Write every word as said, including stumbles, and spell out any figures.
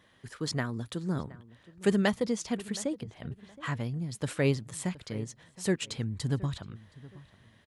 Ruth was now left alone, for the Methodist had forsaken him, having, as the phrase of the sect is, searched him to the bottom.